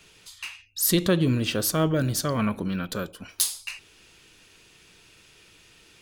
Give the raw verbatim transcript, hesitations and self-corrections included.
Sita jumlisha saba ni sawa na kumi na tatu.